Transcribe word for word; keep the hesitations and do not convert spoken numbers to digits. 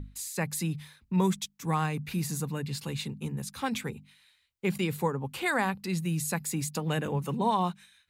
sexy, most dry pieces of legislation in this country. If the Affordable Care Act is the sexy stiletto of the law,